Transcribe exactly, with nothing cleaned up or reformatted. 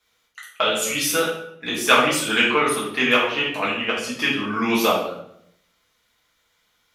En Suisse, les services de l'école sont hébergés par l'université de Lausanne.